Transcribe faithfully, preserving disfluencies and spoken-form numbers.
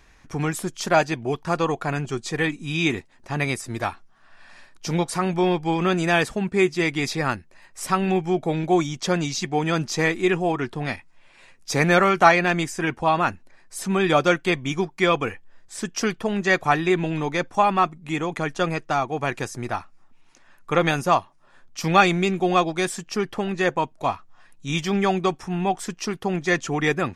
품을 수출하지 못하도록 하는 조치를 이 일 단행했습니다. 중국 상무부는 이날 홈페이지에 게시한 상무부 공고 이천이십오 년 제일 호를 통해 제너럴 다이나믹스를 포함한 이십팔 개 미국 기업을 수출 통제 관리 목록에 포함하기로 결정했다고 밝혔습니다. 그러면서 중화인민공화국의 수출 통제법과 이중용도 품목 수출 통제 조례 등